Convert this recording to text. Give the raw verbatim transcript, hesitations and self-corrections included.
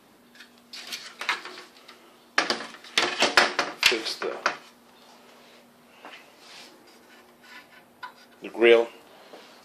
fix the the grill.